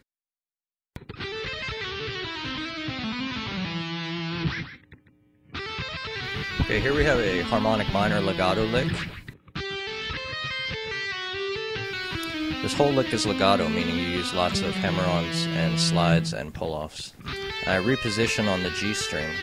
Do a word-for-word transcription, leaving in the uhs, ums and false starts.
Okay, here we have a harmonic minor legato lick. This whole lick is legato, meaning you use lots of hammer-ons and slides and pull-offs. I reposition on the G string